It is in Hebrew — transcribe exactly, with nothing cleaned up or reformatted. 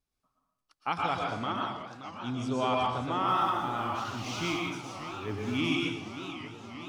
אחלה החתמה, אם זו ההחתמה השלישית, רביעית,